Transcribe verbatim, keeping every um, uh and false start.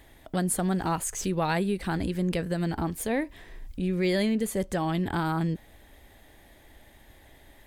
when someone asks you why, you can't even give them an answer. You really need to sit down and